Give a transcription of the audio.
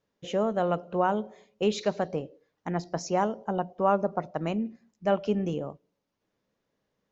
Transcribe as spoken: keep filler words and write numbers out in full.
major de l'actual Eix Cafeter, en especial a l'actual departament del Quindío.